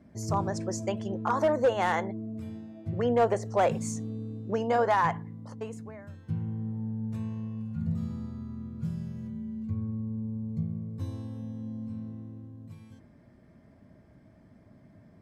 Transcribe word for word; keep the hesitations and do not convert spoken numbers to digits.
The psalmist was thinking other than, we know this place. We know that place where